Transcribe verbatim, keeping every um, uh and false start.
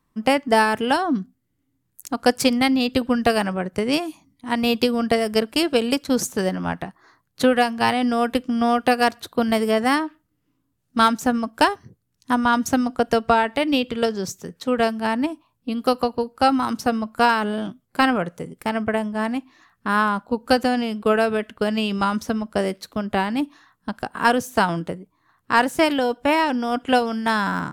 అంటే దారిలో ఒక చిన్న నీటి గుంట కనబడుతుంది. ఆ నీటి గుంట దగ్గరికి వెళ్ళి చూస్తుంది అనమాట. చూడంగానే నోటి నోట కరుచుకున్నది కదా మాంసం ముక్క, ఆ మాంసం ముక్కతో పాటే నీటిలో చూస్తుంది. చూడంగానే ఇంకొక కుక్క మాంసం ముక్క కనబడుతుంది. కనపడంగానే ఆ కుక్కతోని గొడవ పెట్టుకొని మాంసం ముక్క తెచ్చుకుంటా అని అరుస్తూ ఉంటుంది. అరిసే లోపే ఆ నోట్లో ఉన్న